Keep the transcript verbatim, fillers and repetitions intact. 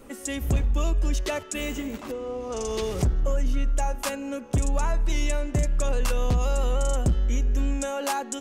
Esse foi poucos que acreditou. Hoje tá vendo que o avião decolou. E do meu lado